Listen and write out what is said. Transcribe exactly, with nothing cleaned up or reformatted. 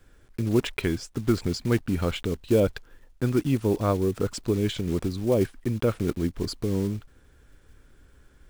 in which case the business might be hushed up yet, and the evil hour of explanation with his wife indefinitely postponed.